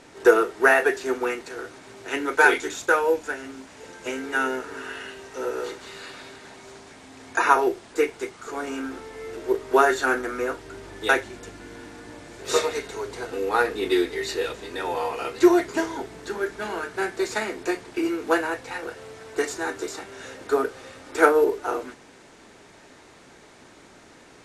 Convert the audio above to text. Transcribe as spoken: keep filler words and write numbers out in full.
the rabbits in winter, and about Wait. the stove, and and uh, uh, how thick the cream w was on the milk. Yeah. Like you did. Well, why don't you do it yourself? You know all of it. Do it, no. Do it, no. It's not the same. That in when I tell it, that's not the same. Go tell um.